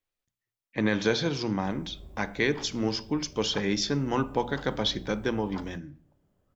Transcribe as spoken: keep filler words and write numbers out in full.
En els éssers humans, aquests músculs posseeixen molt poca capacitat de moviment.